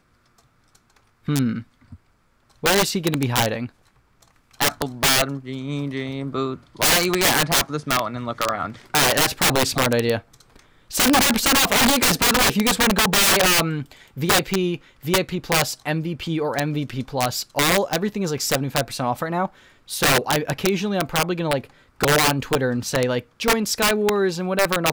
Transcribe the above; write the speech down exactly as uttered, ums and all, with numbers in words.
Hmm. Where is he going to be hiding? Apple bottom jean jean boot. Why don't you get on top of this mountain and look around? Alright, that's probably a smart idea. seventy-five percent off. Oh yeah, guys, by the way, if you guys want to go buy um, V I P, V I P Plus, M V P, or M V P Plus, all everything is like seventy-five percent off right now. So I occasionally I'm probably going to like go on Twitter and say like, join Skywars and whatever, and I'll